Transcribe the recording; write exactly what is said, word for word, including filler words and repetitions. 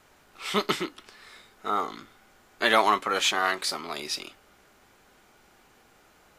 um, I don't want to put a shirt on because I'm lazy.